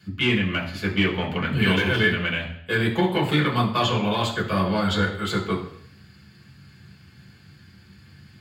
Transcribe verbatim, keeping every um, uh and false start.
pienimmäksi se biokomponentti osuus eli, siinä menee. Eli koko firman tasolla lasketaan vain se, se